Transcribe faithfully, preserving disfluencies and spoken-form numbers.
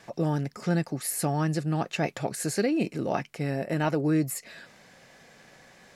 outline the clinical signs of nitrate toxicity? Like, uh, in other words,